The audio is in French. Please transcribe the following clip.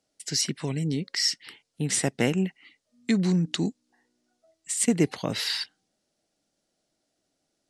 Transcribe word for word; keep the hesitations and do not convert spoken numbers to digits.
aussi pour Linux. Il s'appelle Ubuntu C D Prof.